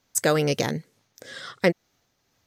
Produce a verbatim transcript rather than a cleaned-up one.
going again. I'm